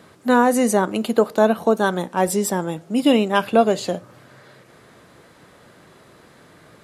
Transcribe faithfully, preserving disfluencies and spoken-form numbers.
نه عزیزم، این که دختر خودمه، عزیزمه، میدونی این اخلاقشه.